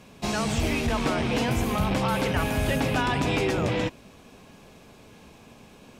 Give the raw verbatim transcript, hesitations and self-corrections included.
I'll streak on my hands and my pocket, I'm thinking about you.